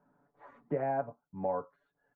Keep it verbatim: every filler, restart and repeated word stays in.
scab marks